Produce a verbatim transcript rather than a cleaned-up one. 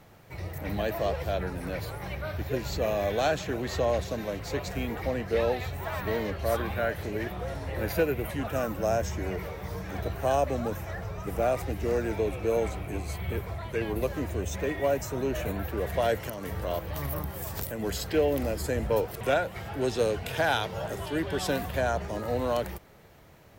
and my thought pattern in this. Because uh, last year we saw something like sixteen, twenty bills dealing with property tax relief. And I said it a few times last year, that the problem with the vast majority of those bills is it, they were looking for a statewide solution to a five-county problem. Uh-huh. And we're still in that same boat. That was a cap, a three percent cap on owner-occupied